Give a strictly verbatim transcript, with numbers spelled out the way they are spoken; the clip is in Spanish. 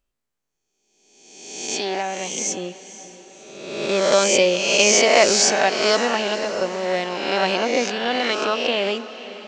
Sí, la verdad es que sí. Y entonces, ese, ese partido me imagino que fue muy bueno. Me imagino que Gino le metió a Kevin.